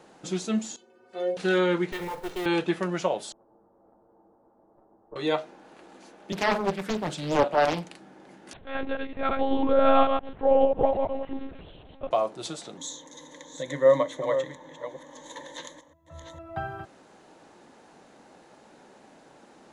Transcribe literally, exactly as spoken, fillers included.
systems, and uh, we came up with uh, different results. So yeah, be careful with the frequency you are applying. And uh, about the systems. Thank you very much for watching.